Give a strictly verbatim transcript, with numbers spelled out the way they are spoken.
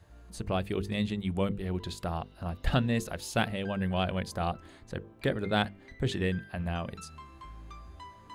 supply fuel to the engine, you won't be able to start. And I've done this, I've sat here wondering why it won't start. So get rid of that, push it in, and now it's